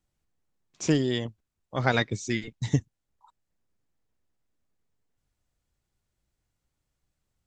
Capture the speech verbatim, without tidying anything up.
Sí, ojalá que sí.